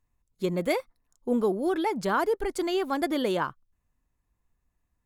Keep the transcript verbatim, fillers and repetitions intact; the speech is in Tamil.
என்னது, உங்க ஊர்ல ஜாதி பிரச்சனையே வந்ததில்லையா?